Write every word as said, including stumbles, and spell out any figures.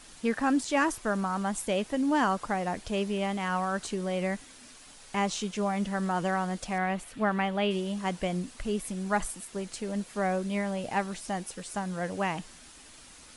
"Here comes Jasper, Mamma, safe and well," cried Octavia an hour or two later, as she joined her mother on the terrace, where my lady had been pacing restlessly to and fro nearly ever since her son rode away.